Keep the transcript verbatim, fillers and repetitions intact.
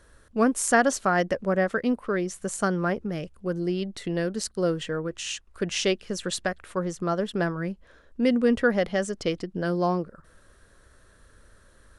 Once satisfied that whatever inquiries the son might make would lead to no disclosure which could shake his respect for his mother's memory, Midwinter had hesitated no longer.